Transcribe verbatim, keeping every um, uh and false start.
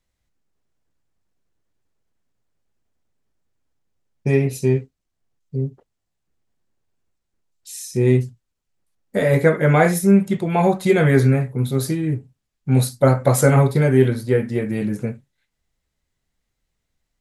Sei, sei, sei. Sei. É, é, que é é mais assim, tipo, uma rotina mesmo, né? Como se fosse mos- pa- passando a rotina deles, o dia a dia deles, né?